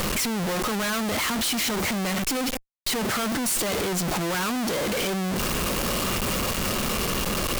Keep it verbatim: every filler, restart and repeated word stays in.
through workaround that helps you feel connected to a purpose that is grounded in